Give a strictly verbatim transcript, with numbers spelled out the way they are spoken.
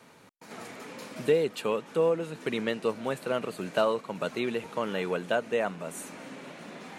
De hecho, todos los experimentos muestran resultados compatibles con la igualdad de ambas.